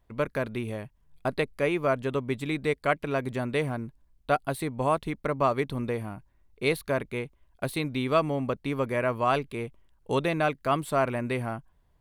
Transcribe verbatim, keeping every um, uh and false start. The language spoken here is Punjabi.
ਨਿਰਭਰ ਕਰਦੀ ਹੈ ਅਤੇ ਕਈ ਵਾਰ ਜਦੋਂ ਬਿਜਲੀ ਦੇ ਕੱਟ ਲੱਗ ਜਾਂਦੇ ਹਨ ਤਾਂ ਅਸੀਂ ਬਹੁਤ ਹੀ ਪ੍ਰਭਾਵਿਤ ਹੁੰਦੇ ਹਾਂ ਇਸ ਕਰਕੇ ਅਸੀਂ ਦੀਵਾ ਮੋਮਬੱਤੀ ਵਗ਼ੈਰਾ ਵਾਲ ਕੇ ਉਹਦੇ ਨਾਲ ਕੰਮ ਸਾਰ ਲੈਂਦੇ ਹਾਂ